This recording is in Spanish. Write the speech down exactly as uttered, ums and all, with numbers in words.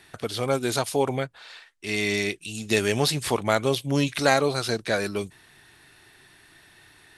personas de esa forma eh, y debemos informarnos muy claros acerca de lo